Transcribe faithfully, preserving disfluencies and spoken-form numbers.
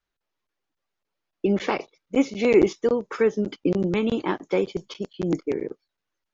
In fact, this view is still present in many outdated teaching materials.